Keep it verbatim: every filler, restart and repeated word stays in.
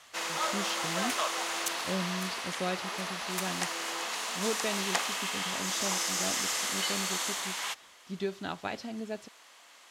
zustimmen. Und es soll tatsächlich so sein, dass notwendige Cookies unter Umständen, notwendige Cookies, die dürfen auch weiterhin gesetzt werden.